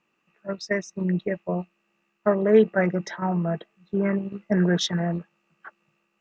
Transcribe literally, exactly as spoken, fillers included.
Process in Gifel are laid by the Talmud, Geonim and Rishonim.